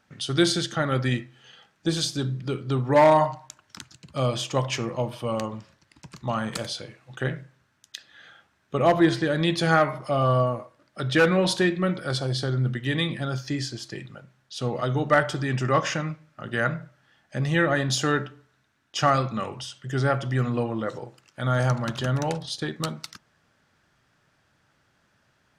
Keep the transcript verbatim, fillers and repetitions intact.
So this is kind of the this is the the, the raw uh, structure of um, my essay. Okay, but obviously I need to have uh, a general statement, as I said in the beginning, and a thesis statement. So I go back to the introduction again, and here I insert child nodes because they have to be on a lower level. And I have my general statement,